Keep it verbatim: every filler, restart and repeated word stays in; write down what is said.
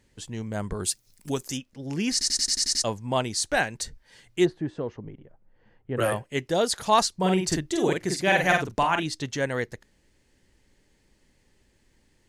new members with the least of money spent is through social media. You know, right. It does cost money to do it because you got to have the bodies to generate the